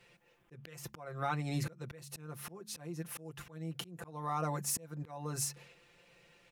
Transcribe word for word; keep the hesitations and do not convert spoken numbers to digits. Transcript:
the best spot in running, and he's got the best turn of foot, so he's at four twenty. King Colorado at seven dollars.